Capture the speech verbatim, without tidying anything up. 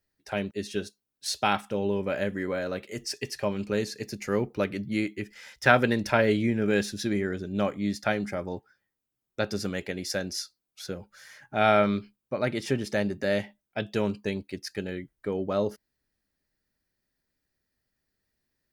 time is just spaffed all over everywhere. Like it's it's commonplace. It's a trope. Like it, you, if to have an entire universe of superheroes and not use time travel, that doesn't make any sense. So, um, but like it should just ended there. I don't think it's gonna go well.